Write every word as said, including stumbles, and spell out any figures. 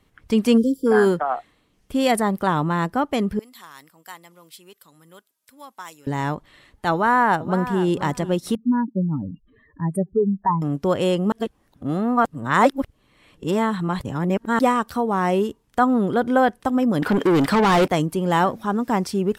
จริงๆก็คือที่อาจารย์กล่าวมาก็เป็นพื้นฐานของการดำรงชีวิตของมนุษย์ทั่วไปอยู่แล้วแต่ว่าบางทีอาจจะไปคิดมากไปหน่อยอาจจะปรุงแต่งตัวเองมากง่ายเอ๊ะมาเดี๋ยวนี้ยากเข้าไว้ต้องเลิศๆต้องไม่เหมือนคนอื่นเข้าไว้แต่จริงๆแล้วความต้องการชีวิต